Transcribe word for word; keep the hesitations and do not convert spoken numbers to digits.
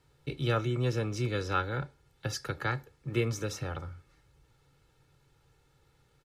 Hi ha línies en ziga-zaga, escacat, dents de serra.